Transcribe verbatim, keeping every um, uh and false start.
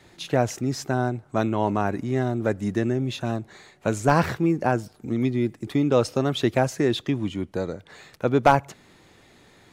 هیچ کس نیستن و نامرئی ان و دیده نمیشن و زخمی از میدونید تو این داستان هم شکست عشقی وجود داره و به بد